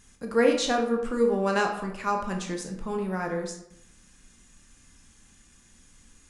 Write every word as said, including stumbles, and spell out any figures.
A great shout of approval went up from cowpunchers and pony riders.